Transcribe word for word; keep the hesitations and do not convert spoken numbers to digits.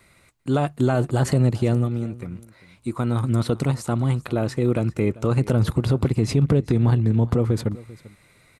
La- la- las energías no mienten. Y cuando nosotros estamos en clase durante todo ese transcurso, porque siempre tuvimos el mismo profesor,